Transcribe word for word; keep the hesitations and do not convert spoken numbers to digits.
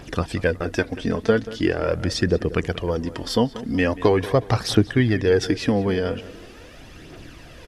Le trafic intercontinental qui a baissé d'à peu près quatre-vingt-dix pour cent, mais encore une fois parce qu'il y a des restrictions au voyage.